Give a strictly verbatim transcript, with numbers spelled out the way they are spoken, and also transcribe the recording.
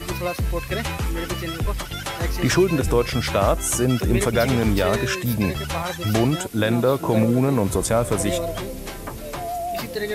Die Schulden des deutschen Staats sind im vergangenen Jahr gestiegen. Bund, Länder, Kommunen und Sozialversicherungen